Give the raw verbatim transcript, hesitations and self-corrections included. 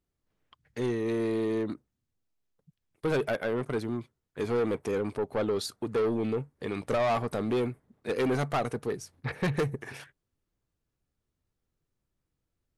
Eh, pues a, a- a mí me parece un- eso de meter un poco a los de uno en un trabajo también, eh, en esa parte pues.